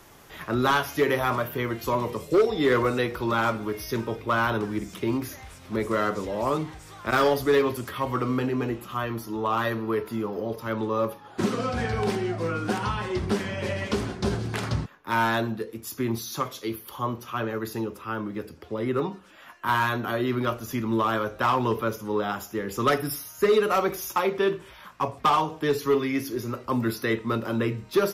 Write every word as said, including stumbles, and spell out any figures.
And last year they had my favorite song of the whole year when they collabed with Simple Plan and We The Kings to make Where I Belong. And I've also been able to cover them many, many times live with, you know, All Time Love. And it's been such a fun time every single time we get to play them. And I even got to see them live at Download Festival last year. So like to say that I'm excited about this release is an understatement, and they just